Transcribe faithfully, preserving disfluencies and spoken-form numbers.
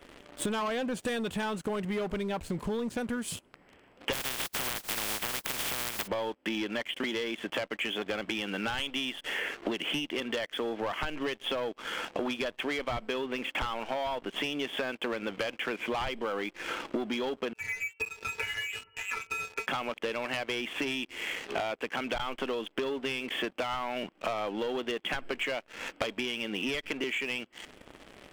So now I understand the town's going to be opening up some cooling centers? That is correct. You know, we're very concerned about the next three days. The temperatures are going to be in the nineties with heat index over one hundred. So uh, we got three of our buildings, Town Hall, the Senior Center, and the Veterans Library will be open. Come if they don't have A C, uh, to come down to those buildings, sit down, uh, lower their temperature by being in the air conditioning.